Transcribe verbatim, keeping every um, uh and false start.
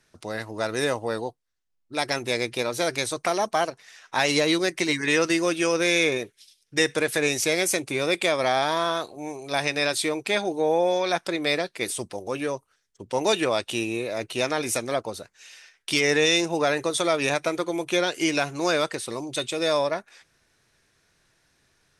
puedes jugar videojuegos la cantidad que quieras. O sea, que eso está a la par. Ahí hay un equilibrio, digo yo, de, de preferencia en el sentido de que habrá mm, la generación que jugó las primeras, que supongo yo, supongo yo, aquí, aquí analizando la cosa, quieren jugar en consola vieja tanto como quieran, y las nuevas, que son los muchachos de ahora,